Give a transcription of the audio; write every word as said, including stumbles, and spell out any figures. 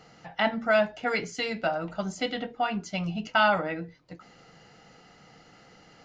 Emperor Kiritsubo considered appointing Hikaru the